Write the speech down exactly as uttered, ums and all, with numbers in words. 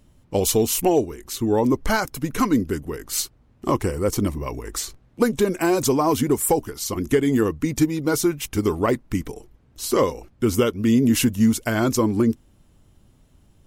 Also small wigs who are on the path to becoming bigwigs. Okay, that's enough about wigs. LinkedIn Ads allows you to focus on getting your B two B message to the right people. So, does that mean you should use ads on LinkedIn?